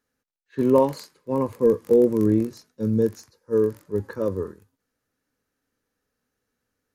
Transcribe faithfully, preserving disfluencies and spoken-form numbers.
She lost one of her ovaries amidst her recovery.